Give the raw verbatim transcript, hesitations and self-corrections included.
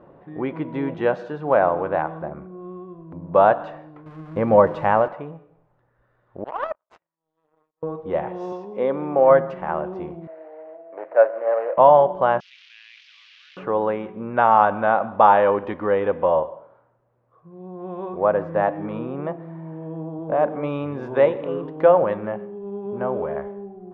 We could do just as well without them. But immortality? What? Yes, immortality. Because nearly all plastics are naturally non-biodegradable. What does that mean? That means they ain't going nowhere.